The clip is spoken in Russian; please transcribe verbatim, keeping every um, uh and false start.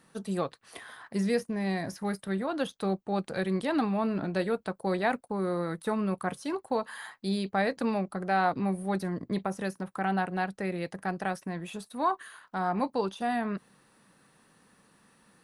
Вот йод. Известные свойства йода, что под рентгеном он дает такую яркую темную картинку, и поэтому, когда мы вводим непосредственно в коронарные артерии это контрастное вещество, а, мы получаем